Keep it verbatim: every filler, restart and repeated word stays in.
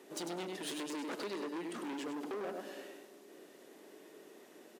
dix minutes, je les ai écoutés, les adultes ou les jeunes pros, là.